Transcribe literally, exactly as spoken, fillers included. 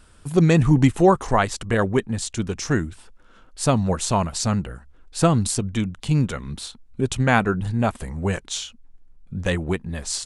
Of the men who before Christ bear witness to the truth, some were sawn asunder, some subdued kingdoms, it mattered nothing which. They witnessed.